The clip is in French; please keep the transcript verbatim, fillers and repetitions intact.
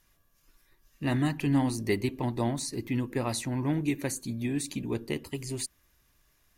La maintenance des dépendances est une opération longue et fastidieuse qui doit être exhaustive.